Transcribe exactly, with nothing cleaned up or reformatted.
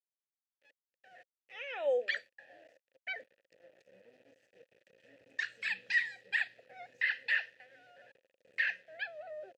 Ow!